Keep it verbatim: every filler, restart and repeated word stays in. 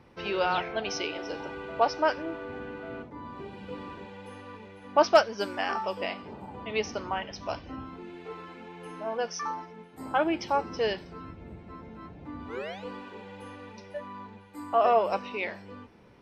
If you, uh, let me see, is it the plus button? Plus button's the map, okay. Maybe it's the minus button. No, that's... How do we talk to... Oh, oh, up here.